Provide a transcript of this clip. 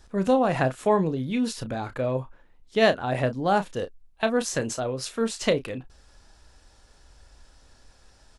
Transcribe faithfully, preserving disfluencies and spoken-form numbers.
For though I had formerly used tobacco, yet I had left it ever since I was first taken.